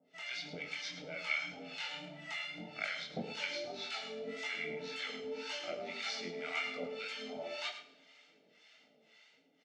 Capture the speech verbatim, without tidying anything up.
This thing is clever. I was told this two years ago. I think it's the I've got it.